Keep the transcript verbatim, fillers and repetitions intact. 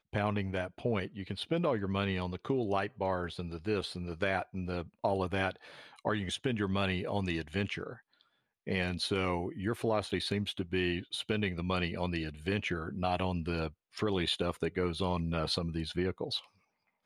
pounding that point. You can spend all your money on the cool light bars and the this and the that and the all of that, or you can spend your money on the adventure. And so your philosophy seems to be spending the money on the adventure, not on the frilly stuff that goes on uh, some of these vehicles.